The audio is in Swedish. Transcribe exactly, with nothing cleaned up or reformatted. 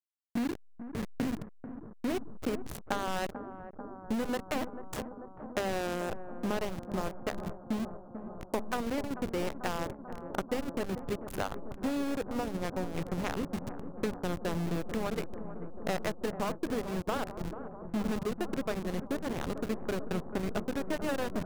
Mitt tips är nummer ett, eh, marängsmörken. Mm. Och anledningen till det är att den kan vi fixa hur många gånger som helst utan att den blir dålig. Eh, efter ett tag så blir den varm. Men då sätter du bara in den i kylen igen och så vispar upp den och alltså du kan göra